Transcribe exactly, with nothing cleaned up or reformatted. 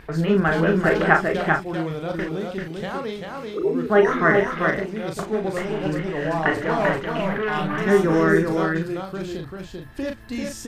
Name my website, website Cap. Like hard, hard. I know yours, yours. fifty-six